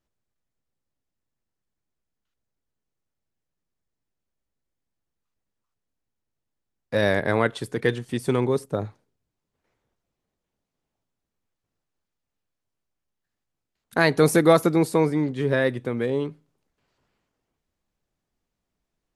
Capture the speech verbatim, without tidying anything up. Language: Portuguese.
É, é um artista que é difícil não gostar. Ah, então você gosta de um sonzinho de reggae também?